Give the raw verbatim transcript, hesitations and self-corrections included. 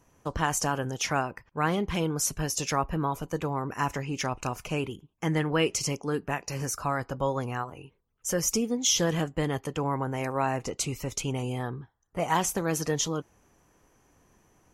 passed out in the truck, Ryan Payne was supposed to drop him off at the dorm after he dropped off Katie, and then wait to take Luke back to his car at the bowling alley. So Stephen should have been at the dorm when they arrived at two fifteen a.m. They asked the residential